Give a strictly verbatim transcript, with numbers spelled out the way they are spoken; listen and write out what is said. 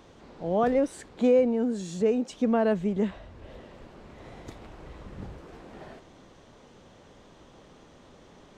Olha os cânions, gente, que maravilha.